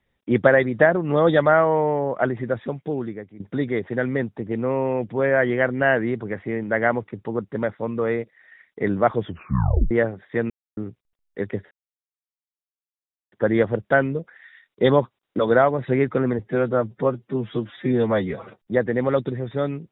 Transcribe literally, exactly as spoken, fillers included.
Y para evitar un nuevo llamado a licitación pública que implique finalmente que no pueda llegar nadie, porque así indagamos que un poco el tema de fondo es el bajo subsidio, siendo el que estaría ofertando, hemos logrado conseguir con el Ministerio de Transporte un subsidio mayor. Ya tenemos la autorización